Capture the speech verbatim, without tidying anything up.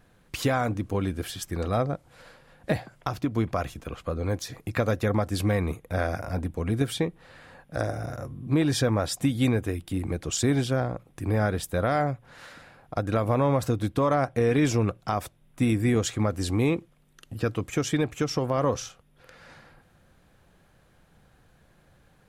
πια αντιπολίτευση στην Ελλάδα. Ε, αυτή που υπάρχει τέλος πάντων, έτσι, η κατακαιρματισμένη ε, αντιπολίτευση. Ε, μίλησε μας τι γίνεται εκεί με το ΣΥΡΙΖΑ, τη Νέα Αριστερά. Αντιλαμβανόμαστε ότι τώρα ερίζουν αυτοί οι δύο σχηματισμοί για το ποιος είναι πιο σοβαρός.